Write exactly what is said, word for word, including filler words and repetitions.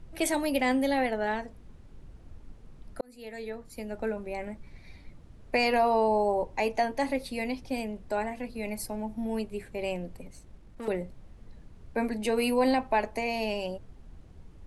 Que sea muy grande, la verdad, considero yo, siendo colombiana. Pero hay tantas regiones que en todas las regiones somos muy diferentes. Full. Por ejemplo, yo vivo en la parte